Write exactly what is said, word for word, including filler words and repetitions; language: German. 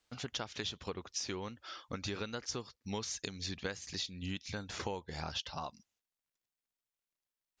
landwirtschaftliche Produktion und die Rinderzucht muss im südwestlichen Jütland vorgeherrscht haben.